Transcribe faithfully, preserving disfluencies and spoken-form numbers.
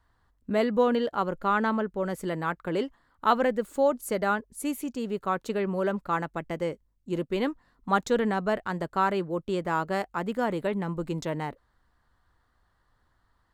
மெல்போர்னில் அவர் காணாமல் போன சில நாட்களில் அவரது ஃபோர்டு செடான் சிசிடிவி காட்சிகள் மூலம் காணப்பட்டது, இருப்பினும் மற்றொரு நபர் அந்த காரை ஓட்டியதாக அதிகாரிகள் நம்புகின்றனர்.